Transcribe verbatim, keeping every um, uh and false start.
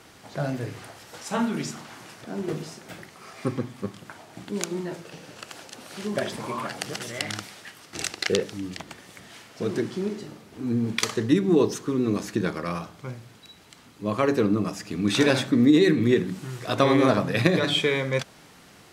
サンドリサンドリさんサンドリさんみんな出してきたでこうやってうんこうやってリブを作るのが好きだから、はい、分かれてるのが好き。虫らしく見える見える、うん、頭の中で。